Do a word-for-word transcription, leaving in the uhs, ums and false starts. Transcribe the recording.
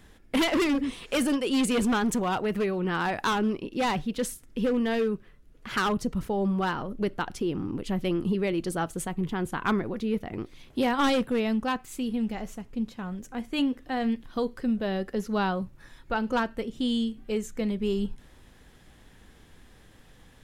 who isn't the easiest man to work with, we all know. And yeah, he just, he'll know how to perform well with that team, which I think he really deserves a second chance at. Amrit, what do you think? Yeah, I agree. I'm glad to see him get a second chance. I think um, Hulkenberg as well, but I'm glad that he is going to be